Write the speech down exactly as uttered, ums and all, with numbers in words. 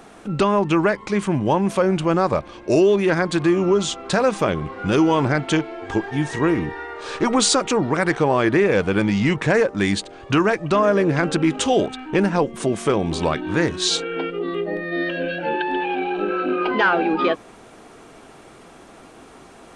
Dial directly from one phone to another. All you had to do was telephone. No one had to put you through. It was such a radical idea that in the U K at least, direct dialing had to be taught in helpful films like this. Now you hear